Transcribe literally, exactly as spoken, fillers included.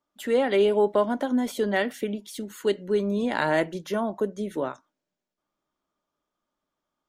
Tué à l'aéroport international Félix Houphouët-Boigny à Abidjan en Côte d'Ivoire.